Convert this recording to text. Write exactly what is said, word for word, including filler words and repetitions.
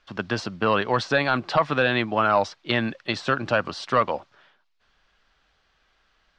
with a disability, or saying I'm tougher than anyone else in a certain type of struggle.